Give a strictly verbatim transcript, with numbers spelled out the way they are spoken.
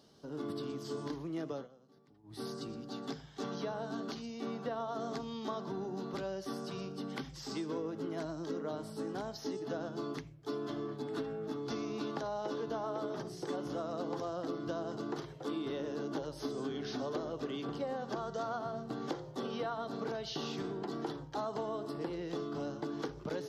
Птицу в небо отпустить, я тебя могу простить сегодня раз и навсегда. Ты тогда сказала да, и это слышала в реке вода. Я прощу, а вот река, прости.